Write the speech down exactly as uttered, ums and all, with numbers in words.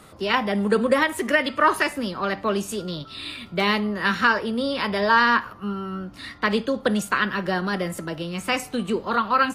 ya, dan mudah-mudahan segera diproses nih oleh polisi nih. Dan uh, hal ini adalah um, tadi tuh penistaan agama dan sebagainya. Saya setuju, orang-orang